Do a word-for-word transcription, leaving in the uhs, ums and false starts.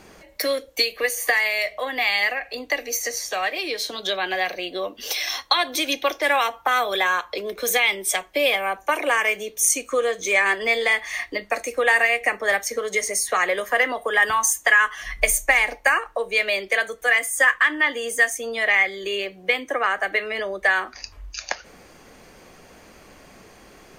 Tutti, questa è On Air, interviste storie, io sono Giovanna D'Arrigo. Oggi vi porterò a Paola in Cosenza per parlare di psicologia, nel, nel particolare campo della psicologia sessuale. Lo faremo con la nostra esperta, ovviamente, la dottoressa Annalisa Signorelli. Ben trovata, benvenuta.